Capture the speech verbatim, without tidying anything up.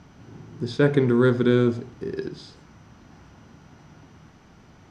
The second derivative is